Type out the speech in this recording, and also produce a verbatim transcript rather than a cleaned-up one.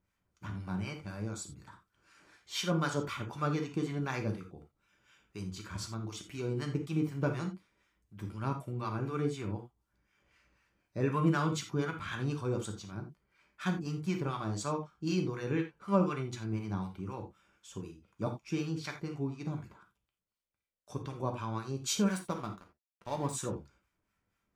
낭만에 대하여였습니다. 실험마저 달콤하게 느껴지는 나이가 됐고 왠지 가슴 한 곳이 비어있는 느낌이 든다면 누구나 공감할 노래지요. 앨범이 나온 직후에는 반응이 거의 없었지만 한 인기 드라마에서 이 노래를 흥얼거리는 장면이 나온 뒤로 소위 역주행이 시작된 곡이기도 합니다. 고통과 방황이 치열했던 만큼 더 멋스러운